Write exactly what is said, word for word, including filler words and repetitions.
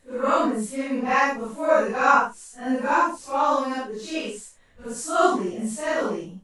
The Romans came back before the Goths, and the Goths following up the chase, but slowly and steadily.